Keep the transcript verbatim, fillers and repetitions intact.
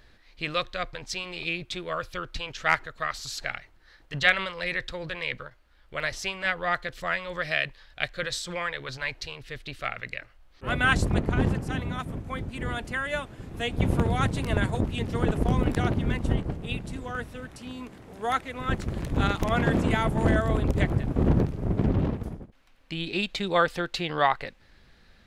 He looked up and seen the eighty-two R thirteen track across the sky. The gentleman later told a neighbor, "When I seen that rocket flying overhead, I could have sworn it was nineteen fifty-five again." I'm Ashton McIsaac signing off from Point Peter, Ontario. Thank you for watching, and I hope you enjoy the following documentary, eighty-two R thirteen rocket launch, uh, honored the Avro Arrow in Picton. The eighty-two R thirteen rocket.